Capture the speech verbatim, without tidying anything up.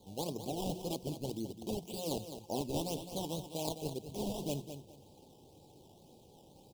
And one of the boys said he's going to be the preacher, or the other silver staff in the building.